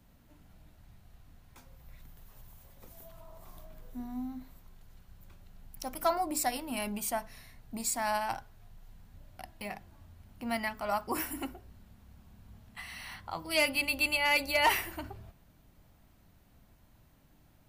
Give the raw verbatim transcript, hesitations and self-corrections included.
Hmm. Tapi kamu bisa ini ya, bisa bisa ya gimana kalau aku aku ya gini-gini aja.